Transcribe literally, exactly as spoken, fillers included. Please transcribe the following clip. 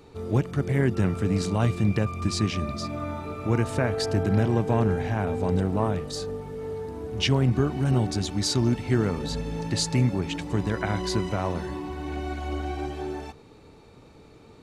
What prepared them for these life and death decisions? What effects did the Medal of Honor have on their lives? Join Burt Reynolds as we salute heroes distinguished for their acts of valor.